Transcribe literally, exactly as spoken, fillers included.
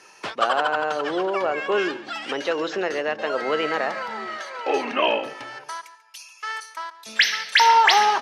బావు అంకుల్ మంచిగా కూర్చున్నారు యథార్థంగా బో తిన్నారా?